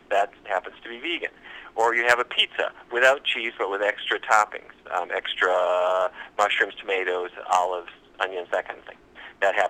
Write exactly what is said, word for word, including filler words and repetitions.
that happens to be vegan. Or you have a pizza without cheese but with extra toppings, um, extra mushrooms, tomatoes, olives, onions, that kind of thing. That happens